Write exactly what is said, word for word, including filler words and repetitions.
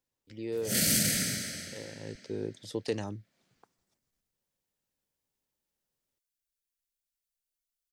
milieu euh, de, de Tottenham.